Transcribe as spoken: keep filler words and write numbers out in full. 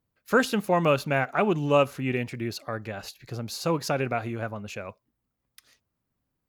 First and foremost, Matt, I would love for you to introduce our guest because I'm so excited about who you have on the show.